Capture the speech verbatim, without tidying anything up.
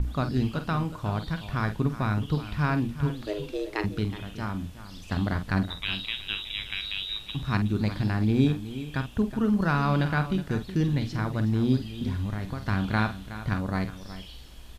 ก่อนอื่นก็ต้องขอทักทายคุณผู้ฟังทุกท่านทุกพื้นที่กันเป็นประจำสำหรับการผ่านอยู่ในขณะนี้กับทุกเรื่องราวนะครับที่เกิดขึ้นในเช้าวันนี้อย่างไรก็ตามครับทางราย